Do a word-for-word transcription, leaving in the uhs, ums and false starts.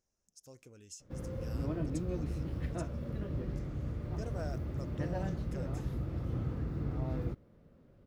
сталкивались с двумя. Первое про то, как